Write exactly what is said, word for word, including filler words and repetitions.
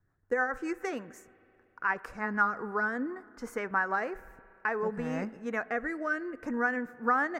There are a few things. I cannot run to save my life. I will okay. be, you know, everyone can run and run